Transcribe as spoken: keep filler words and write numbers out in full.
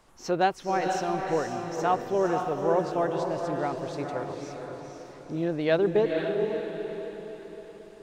So that's why it's so important. South Florida is the world's largest nesting ground for sea turtles. And you know the other bit?